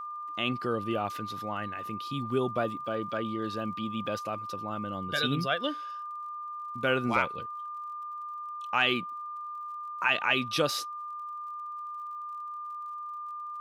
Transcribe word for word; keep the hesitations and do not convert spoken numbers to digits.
anchor of the offensive line. I think he will, by the, by by year's end, be the best offensive lineman on the Better team. Better than Zeitler? Better than wow. Zeitler. I, I, I just,